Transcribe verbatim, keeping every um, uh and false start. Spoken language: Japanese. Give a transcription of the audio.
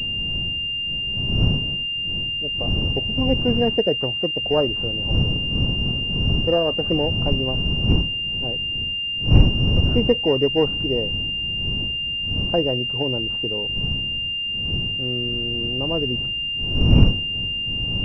やっぱ国語が通じない世界ってちょっと怖いですよね、本当に。それは私も感じます。はい。私結構旅行好きで、海外に行く方なんですけど、うーん、今までで